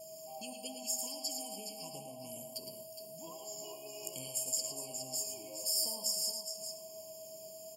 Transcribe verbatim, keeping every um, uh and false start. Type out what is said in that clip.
e o bem-estar de viver cada momento. Essas coisas só se